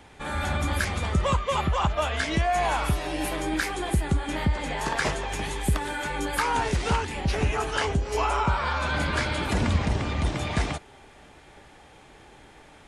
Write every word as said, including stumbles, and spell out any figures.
Yeah! I'm the king of the world!